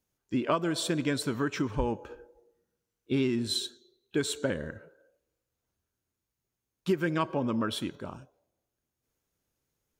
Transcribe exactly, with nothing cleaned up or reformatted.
The other sin against the virtue of hope is despair, giving up on the mercy of God.